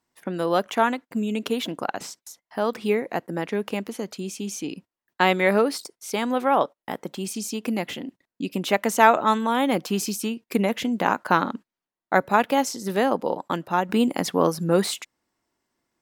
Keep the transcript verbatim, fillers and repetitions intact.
from the Electronic Communication class held here at the Metro campus at T C C. I am your host, Sam Leveralt, at the T C C Connection. You can check us out online at T C C connection dot com. Our podcast is available on Podbean as well as most